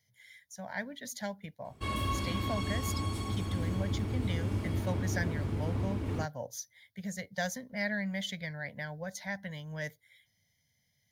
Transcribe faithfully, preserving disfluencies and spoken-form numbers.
So I would just tell people, stay focused, keep doing what you can do, and focus on your local levels because it doesn't matter in Michigan right now what's happening with